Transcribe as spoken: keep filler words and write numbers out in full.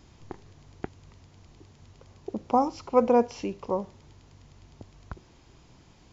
упал с квадроцикла